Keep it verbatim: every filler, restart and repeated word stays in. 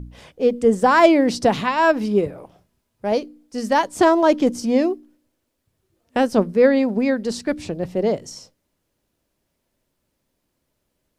It desires to have you, right? Does that sound like it's you? That's a very weird description if it is.